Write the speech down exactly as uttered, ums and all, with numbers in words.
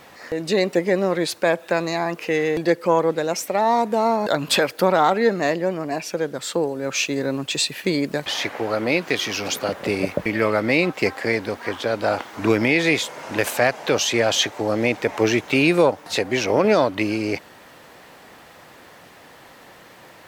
Gente che non rispetta neanche il decoro della strada, a un certo orario è meglio non essere da sole, a uscire, non ci si fida. Sicuramente ci sono stati miglioramenti e credo che già da due mesi l'effetto sia sicuramente positivo. C'è bisogno di